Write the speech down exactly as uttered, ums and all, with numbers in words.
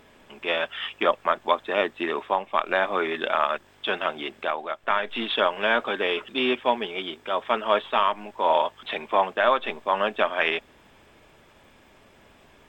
嘅藥物或者係治療方法咧去啊進行研究嘅。大致上咧，佢哋呢一方面嘅研究分開三個情況。第一個情況咧就係